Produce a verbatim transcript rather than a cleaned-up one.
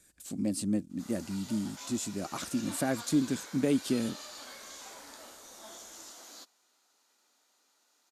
voor mensen met, ja, die, die tussen de achttien en vijfentwintig een beetje